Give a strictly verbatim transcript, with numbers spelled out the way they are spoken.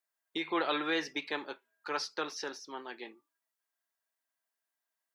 He could always become a crustal salesman again.